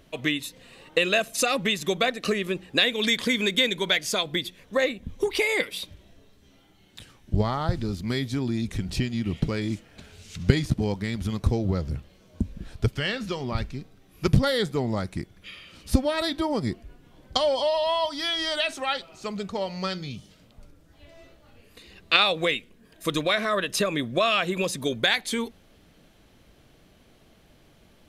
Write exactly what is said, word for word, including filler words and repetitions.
Beach and left South Beach to go back to Cleveland. Now you're going to leave Cleveland again to go back to South Beach. Ray, who cares? Why does Major League continue to play baseball games in the cold weather? The fans don't like it. The players don't like it. So why are they doing it? Oh, oh, oh, yeah, yeah, that's right. Something called money. I'll wait for Dwight Howard to tell me why he wants to go back to